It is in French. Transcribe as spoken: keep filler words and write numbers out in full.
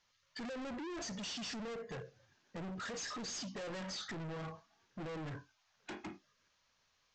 Tu l'aimes bien, cette chichounette. Elle est presque aussi perverse que moi, Naine.